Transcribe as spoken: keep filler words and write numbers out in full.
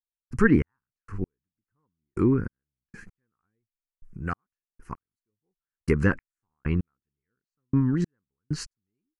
The pretty app would become you. Not if I give that fine some resemblance to me.